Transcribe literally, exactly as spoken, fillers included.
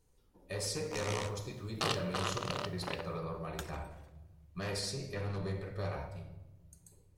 Esse erano costituite da meno soldati rispetto alla normalità, ma essi erano ben preparati.